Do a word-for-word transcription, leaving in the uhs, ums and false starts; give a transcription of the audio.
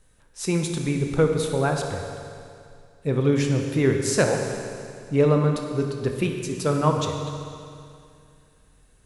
seems to be the purposeful aspect. Evolution of fear itself, the element that defeats its own object.